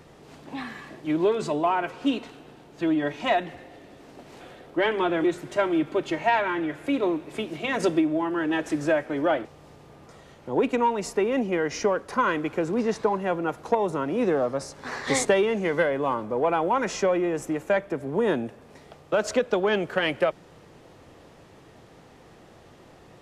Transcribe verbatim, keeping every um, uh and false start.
You lose a lot of heat through your head. Grandmother used to tell me you put your hat on, your feet, will, feet and hands will be warmer, and that's exactly right. Now, we can only stay in here a short time because we just don't have enough clothes on, either of us, to stay in here very long. But what I want to show you is the effect of wind. Let's get the wind cranked up.